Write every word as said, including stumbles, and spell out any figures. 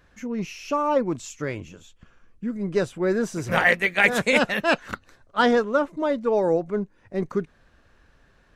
Usually shy with strangers. You can guess where this is headed. I think I can. I had left my door open and could